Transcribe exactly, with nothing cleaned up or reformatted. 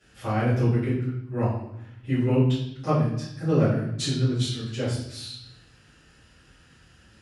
Fine until we get wrong, he wrote of it in a letter to the Minister of Justice.